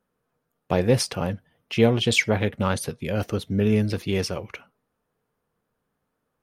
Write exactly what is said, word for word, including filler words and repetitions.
By this time, geologists recognized that the Earth was millions of years old.